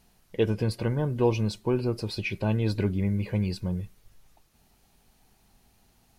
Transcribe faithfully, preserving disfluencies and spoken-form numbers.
Этот инструмент должен использоваться в сочетании с другими механизмами.